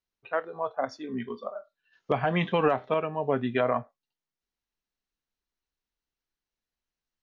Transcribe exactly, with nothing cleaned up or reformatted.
عملکرد ما تأثیر می‌گذارد و همینطور رفتار ما با دیگران.